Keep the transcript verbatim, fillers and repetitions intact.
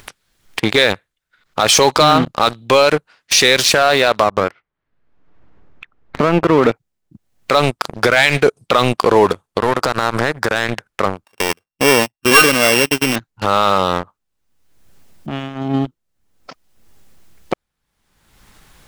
ठीक है, अशोका, अकबर, शेरशाह या Babar? Trunk road. Trunk, grand trunk road, road का नाम है ग्रैंड ट्रंक रोड। ओ, रोड बनवाया गया किसी ने? हाँ।